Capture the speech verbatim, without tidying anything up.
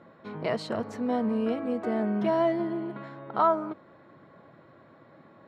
Yaşat beni yeniden, gel al.